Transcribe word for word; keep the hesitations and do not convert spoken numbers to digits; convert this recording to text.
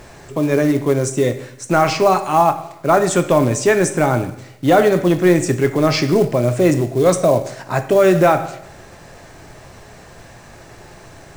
ponerenje koja nas je snašla, a radi se o tome, s jedne strane, javljaju na poljoprivrednici preko naših grupa na Facebooku i ostalo, a to je da